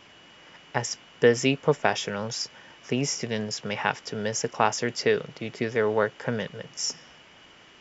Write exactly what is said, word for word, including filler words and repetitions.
As busy professionals, these students may have to miss a class or two due to their work commitments.